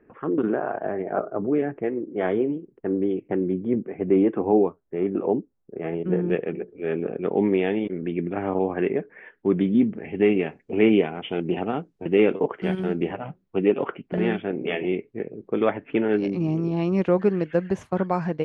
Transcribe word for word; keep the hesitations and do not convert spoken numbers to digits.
الحمد لله. يعني أ- ابويا كان يا عيني كان بي كان بيجيب هديته هو لعيد الام، يعني ل- امم. ل- ل- ل- لامي، يعني بيجيب لها هو هديه، وبيجيب هديه ليا عشان اديها لها، هديه لاختي عشان امم. اديها لها، وهديه لاختي التانيه امم. عشان يعني كل واحد فينا لازم. يعني يعني الراجل متدبس في اربع